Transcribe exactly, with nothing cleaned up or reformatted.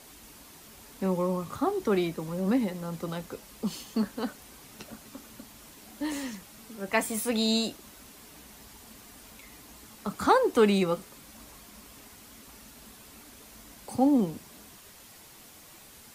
でもこれカントリーとも読めへん、なんとなく難しすぎ。あ、カントリーはコン